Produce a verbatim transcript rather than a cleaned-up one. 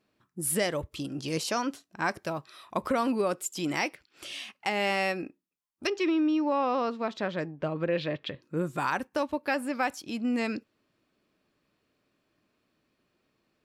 zero przecinek pięćdziesiąt, tak, to okrągły odcinek. E, będzie mi miło, zwłaszcza, że dobre rzeczy warto pokazywać innym.